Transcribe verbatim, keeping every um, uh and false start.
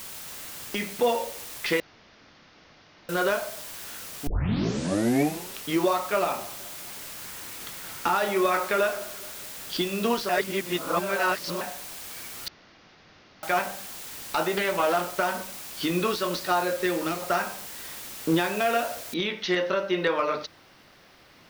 ഇപ്പോൾ ക്ഷേത്ര യുവാക്കളാണ്. ആ യുവാക്കള് ഹിന്ദു സാഹിത്യം അതിനെ വളർത്താൻ, ഹിന്ദു സംസ്കാരത്തെ ഉണർത്താൻ ഞങ്ങൾ ഈ ക്ഷേത്രത്തിൻ്റെ വളർച്ച